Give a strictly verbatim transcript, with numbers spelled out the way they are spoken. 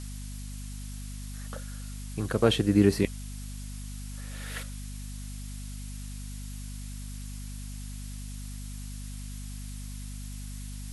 Incapace di dire sì.